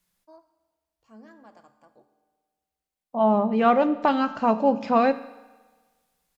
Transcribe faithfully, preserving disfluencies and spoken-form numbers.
어? 방학마다 갔다고? 어, 여름방학하고 겨울방학